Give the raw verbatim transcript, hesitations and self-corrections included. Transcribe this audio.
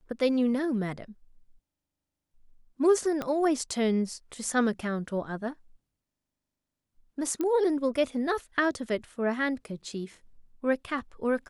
But then you know, madam, Muslin always turns to some account or other. Miss Morland will get enough out of it for a handkerchief, or a cap, or a